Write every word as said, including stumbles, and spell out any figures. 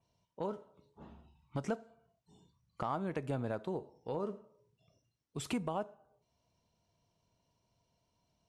और मतलब काम ही अटक गया मेरा तो। और उसके बाद